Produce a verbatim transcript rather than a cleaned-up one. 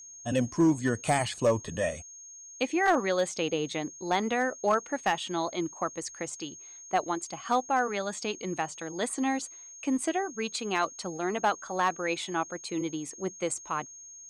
and improve your cash flow today. If you're a real estate agent, lender, or professional in Corpus Christi that wants to help our real estate investor listeners, consider reaching out to learn about collaboration opportunities with this podcast.